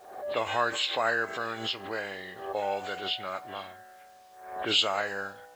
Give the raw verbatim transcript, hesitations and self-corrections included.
The heart's fire burns away all that is not love, desire,